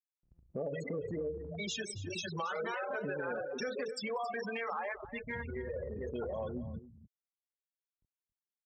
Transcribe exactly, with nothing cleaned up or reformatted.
Well, Nisha's, Nisha's mine now? Just because T-Wop isn't here, I have to take care of you? Yeah, yeah,